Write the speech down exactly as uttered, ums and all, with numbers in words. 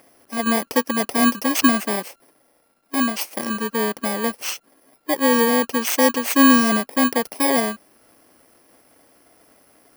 and that took an attempt to touch myself. I must found you with my lips. What were you there to say to see me in a print of terror?